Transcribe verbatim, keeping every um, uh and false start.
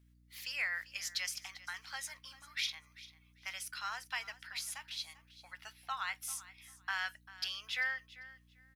Fear is just an unpleasant emotion that is caused by the perception or the thoughts of danger,